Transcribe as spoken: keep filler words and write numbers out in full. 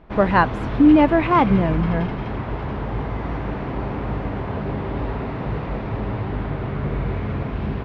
Perhaps he never had known her.